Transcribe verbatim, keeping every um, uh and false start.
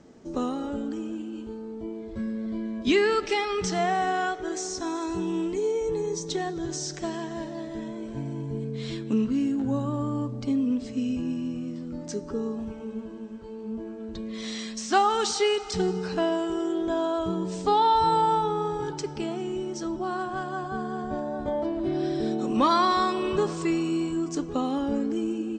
Barley, you can tell the sun in his jealous sky when we walked in fields of gold. So she took her love for to gaze a while among the fields of barley.